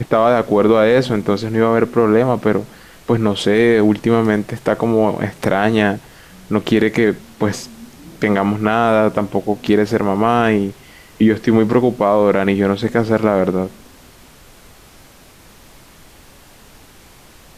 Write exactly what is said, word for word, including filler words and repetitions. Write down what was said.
estaba de acuerdo a eso, entonces no iba a haber problema, pero pues no sé, últimamente está como extraña, no quiere que pues tengamos nada, tampoco quiere ser mamá y, y yo estoy muy preocupado, Dorani, yo no sé qué hacer, la verdad.